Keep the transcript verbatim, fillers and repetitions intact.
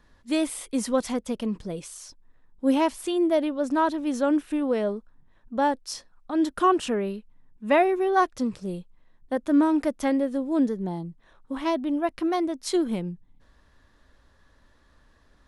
This is what had taken place. We have seen that it was not of his own free will, but, on the contrary, very reluctantly, that the monk attended the wounded man, who had been recommended to him.